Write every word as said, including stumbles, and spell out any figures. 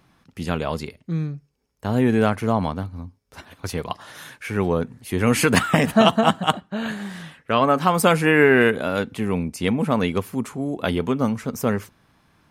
比较了解。嗯，达达乐队大家知道吗？大家可能不太了解吧，是我学生时代的。然后呢，他们算是呃这种节目上的一个付出啊、呃，也不能算算是